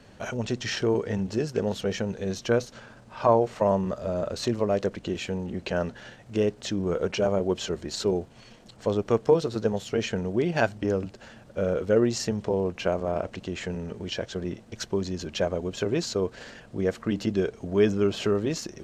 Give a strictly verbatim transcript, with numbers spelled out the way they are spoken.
I wanted to show in this demonstration is just how from uh, a Silverlight application you can get to a, a Java web service. So for the purpose of the demonstration, we have built a very simple Java application which actually exposes a Java web service. So we have created a weather service